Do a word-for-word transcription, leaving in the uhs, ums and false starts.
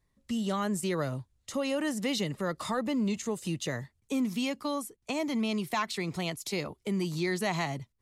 Beyond Zero, Toyota's vision for a carbon-neutral future. In vehicles and in manufacturing plants, too, in the years ahead.